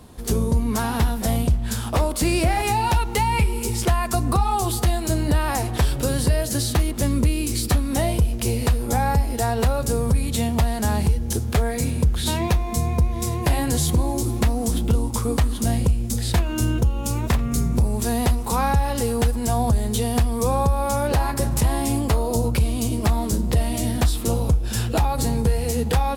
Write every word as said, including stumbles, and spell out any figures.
Through my vein, O T A updates like a ghost in the night. Possess the sleeping beast to make it right. I love the region when I hit the brakes, and the smooth moves Blue Cruise makes. Moving quietly with no engine roar, like a tango king on the dance floor. Logs in bed, dogs